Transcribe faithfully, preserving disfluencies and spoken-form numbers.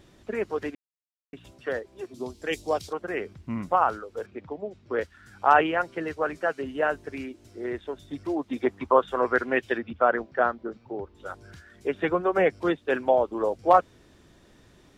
tre potevi, cioè io dico un tre quattro tre, mm. fallo, perché comunque hai anche le qualità degli altri eh, sostituti che ti possono permettere di fare un cambio in corsa, e secondo me questo è il modulo quattro